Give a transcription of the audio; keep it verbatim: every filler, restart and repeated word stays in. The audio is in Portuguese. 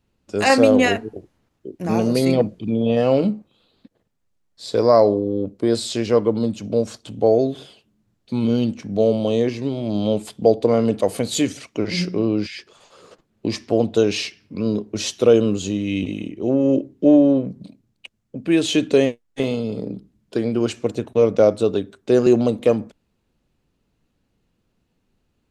A Atenção, minha. eu- na Nada, minha sim. opinião, sei lá, o P S G joga muito bom futebol, muito bom mesmo. Um futebol também muito ofensivo, porque os, Uhum. os, os pontas, hum, os extremos e o, o, o P S G tem, tem duas particularidades ali, que tem ali um meio campo